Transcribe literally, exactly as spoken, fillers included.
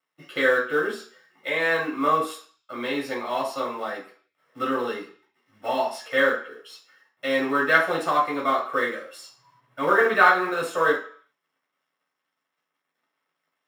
characters and most amazing, awesome, like literally boss characters. And we're definitely talking about Kratos. And we're going to be diving into the story of